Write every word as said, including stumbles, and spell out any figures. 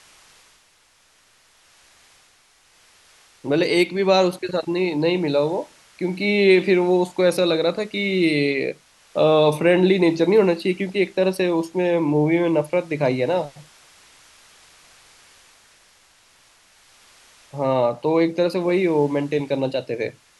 मतलब एक भी बार उसके साथ नहीं नहीं मिला वो, क्योंकि फिर वो उसको ऐसा लग रहा था कि फ्रेंडली नेचर नहीं होना चाहिए, क्योंकि एक तरह से उसमें मूवी में नफरत दिखाई है ना। हाँ, तो एक तरह से वही वो मेंटेन करना चाहते थे।